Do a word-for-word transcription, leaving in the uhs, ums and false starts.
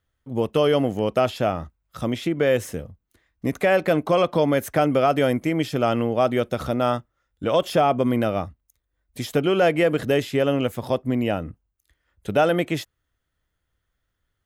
באותו יום ובאותה שעה, חמישי בעשר, נתקהל כאן כל הקומץ, כאן ברדיו האינטימי שלנו, רדיו התחנה, לעוד שעה במנהרה. תשתדלו להגיע בכדי שיהיה לנו לפחות מניין. תודה למיקי.